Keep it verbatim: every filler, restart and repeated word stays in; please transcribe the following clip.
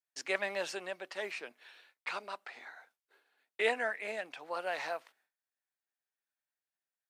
He's giving us an invitation. Come up here. Enter into what I have